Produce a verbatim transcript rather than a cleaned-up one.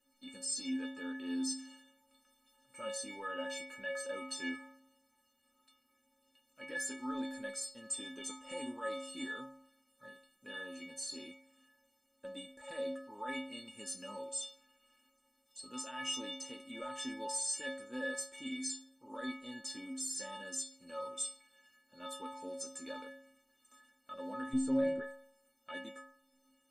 you can see that there is, I'm trying to see where it actually connects out to. I guess it really connects into, there's a peg right here, right there as you can see, and the peg right in his nose. So this actually, ta you actually will stick this piece right into Santa's nose, and that's what holds it together. Now, no wonder he's so angry. I'd be